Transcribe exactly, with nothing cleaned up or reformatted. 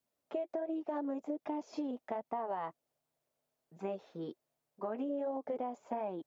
受け取りが難しい方は、ぜひご利用ください。